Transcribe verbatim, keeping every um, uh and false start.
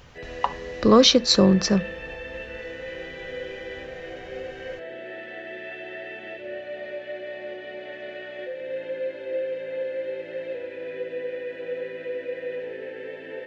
площадь солнца